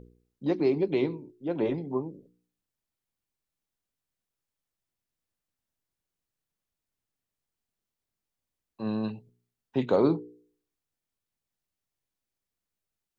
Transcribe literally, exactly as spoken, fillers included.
Dứt điểm, dứt điểm, dứt điểm vững. Ừ. Thi cử.